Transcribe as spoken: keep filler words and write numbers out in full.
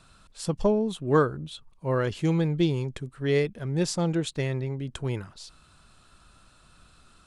Suppose words or a human being to create a misunderstanding between us.